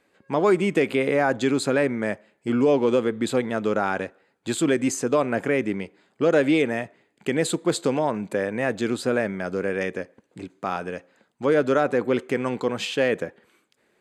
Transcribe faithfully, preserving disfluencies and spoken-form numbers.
Ma voi dite che è a Gerusalemme il luogo dove bisogna adorare. Gesù le disse: donna, credimi, l'ora viene che né su questo monte né a Gerusalemme adorerete il Padre. Voi adorate quel che non conoscete.